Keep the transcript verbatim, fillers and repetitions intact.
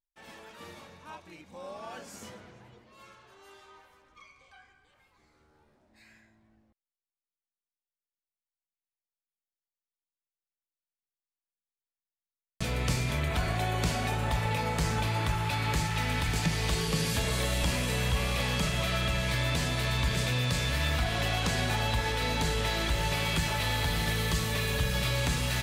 Puppy paws!